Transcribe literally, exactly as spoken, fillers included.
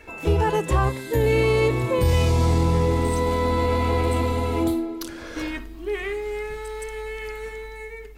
Wie war der Tag, Liebling?